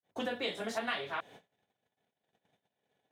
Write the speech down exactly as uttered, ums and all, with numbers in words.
คุณจะเปลี่ยนฉันไปชั้นไหนครับ